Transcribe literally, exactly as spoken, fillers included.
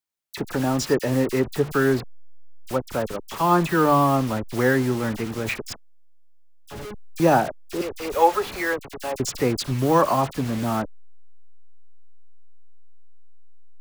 to pronounce it, and it, it differs what side of the pond you're on, like where you learned English. Yeah, it, it, over here in the United States, more often than not,